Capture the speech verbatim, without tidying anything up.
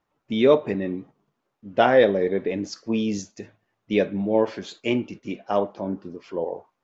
The opening dilated and squeezed the amorphous entity out onto the floor.